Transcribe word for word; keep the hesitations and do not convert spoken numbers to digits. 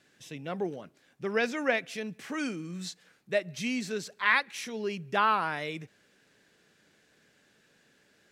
See, number one, the resurrection proves that Jesus actually died